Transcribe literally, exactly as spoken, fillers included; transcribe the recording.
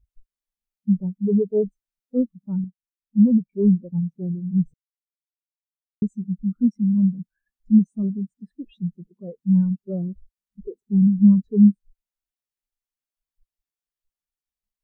And Doug visited both the fun and then the dream that I was learning missing. This is with increasing wonder to Miss Sullivan's descriptions of the great renowned world with its burning mountains,